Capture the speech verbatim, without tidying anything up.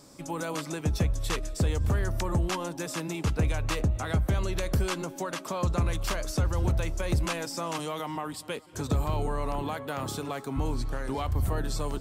People that was living check to check. Say a prayer for the ones that's in need, but they got debt. I got family that couldn't afford to close down they trap, serving with they face masks on. Y'all got my respect, cause the whole world on lockdown, shit like a movie. Do I prefer this over